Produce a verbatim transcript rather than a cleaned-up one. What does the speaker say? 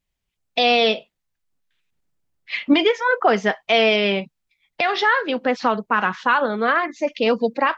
É, me diz uma coisa, é, eu já vi o pessoal do Pará falando, ah, não sei o que, eu vou pra